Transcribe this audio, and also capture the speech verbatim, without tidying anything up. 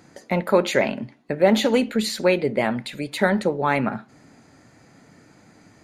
and Cochrane eventually persuaded them to return to Waima.